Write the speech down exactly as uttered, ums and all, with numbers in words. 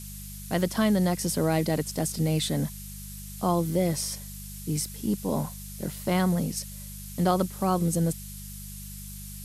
By the time the Nexus arrived at its destination, all this, these people, their families, and all the problems in the